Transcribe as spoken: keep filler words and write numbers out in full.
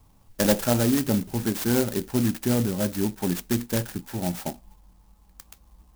Elle a travaillé comme professeur et producteur de radio pour les spectacles pour enfants.